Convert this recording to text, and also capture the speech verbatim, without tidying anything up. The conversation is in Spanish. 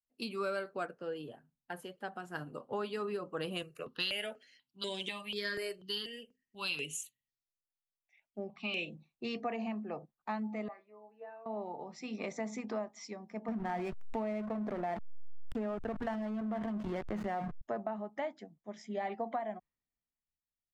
y llueve el cuarto día. Así está pasando. Hoy llovió, por ejemplo, pero no llovía desde el jueves. Ok. Y por ejemplo, ante la lluvia o, o sí, esa situación que pues nadie puede controlar, ¿qué otro plan hay en Barranquilla que sea pues bajo techo? Por si algo para no.